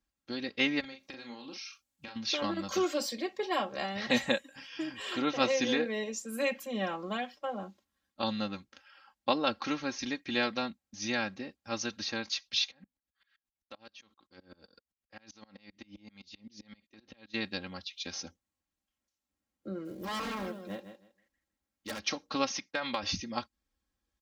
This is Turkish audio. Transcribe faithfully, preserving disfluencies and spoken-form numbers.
Böyle ev yemekleri mi olur? Yanlış mı Böyle anladım? kuru fasulye pilav yani. Kuru Ev fasulye yemeği işte zeytinyağlılar falan. anladım. Valla kuru fasulye pilavdan ziyade hazır dışarı çıkmışken daha çok e, her zaman evde yiyemeyeceğimiz yemekleri tercih ederim açıkçası. Hmm, ne var öyle? Ya çok klasikten başlayayım.